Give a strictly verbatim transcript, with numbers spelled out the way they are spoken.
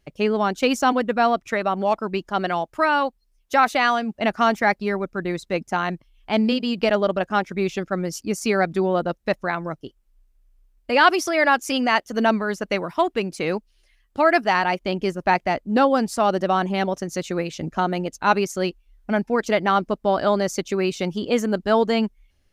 K'Lavon Chaisson would develop. Trayvon Walker become an all-pro. Josh Allen in a contract year would produce big time. And maybe you'd get a little bit of contribution from Yasir Abdullah, the fifth-round rookie. They obviously are not seeing that to the numbers that they were hoping to. Part of that, I think, is the fact that no one saw the Devon Hamilton situation coming. It's obviously an unfortunate non-football illness situation. He is in the building.